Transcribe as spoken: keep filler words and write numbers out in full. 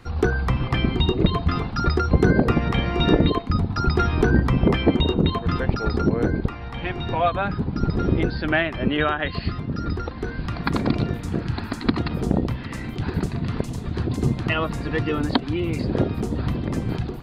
Professionals at work. Hemp fibre in cement, a new age. Elephants have been doing this for years.